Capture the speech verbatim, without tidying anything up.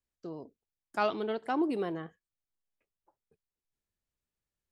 Tuh, kalau menurut kamu gimana?